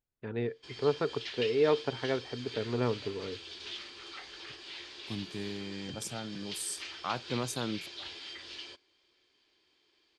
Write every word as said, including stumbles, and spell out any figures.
يعني أنت مثلًا كنت إيه أكتر حاجة بتحب تعملها وأنت صغير؟ كنت مثلا بص قعدت مثلا